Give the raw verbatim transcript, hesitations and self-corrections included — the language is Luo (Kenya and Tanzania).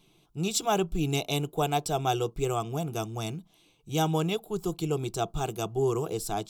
Ng'ich mar pi ne en kwan atamalo piero ang'wen gang'wen, yamo ne kutho kilomita apar gaboro e saa